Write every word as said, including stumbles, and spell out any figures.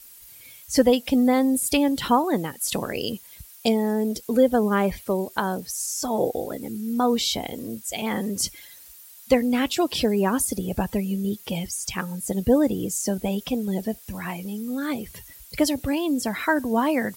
so they can then stand tall in that story and live a life full of soul and emotions and their natural curiosity about their unique gifts, talents, and abilities, so they can live a thriving life. Because our brains are hardwired